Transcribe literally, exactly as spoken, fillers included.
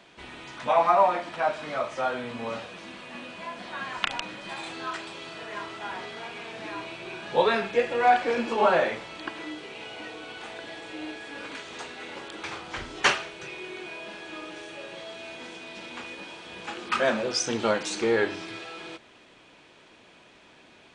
Mom, I don't like to catch me outside anymore. Well then, get the raccoons away. Man, those things aren't scared.